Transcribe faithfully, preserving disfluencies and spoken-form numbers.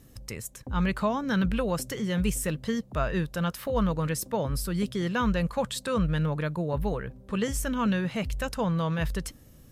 Amerikanen blåste i en visselpipa utan att få någon respons och gick i land en kort stund med några gåvor. Polisen har nu häktat honom efter